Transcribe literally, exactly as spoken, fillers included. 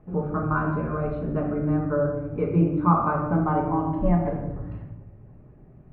People from my generation that remember it being taught by somebody on campus